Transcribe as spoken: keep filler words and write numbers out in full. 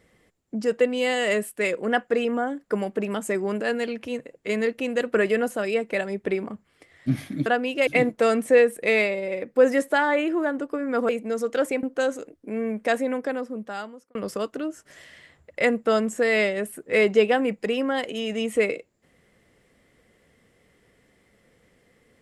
Yo tenía este, una prima como prima segunda en el, kin- en el kinder, pero yo no sabía que era mi prima. Otra amiga, entonces, eh, pues yo estaba ahí jugando con mi mejor y nosotras siempre juntas, mm, casi nunca nos juntábamos con los otros. Entonces, eh, llega mi prima y dice,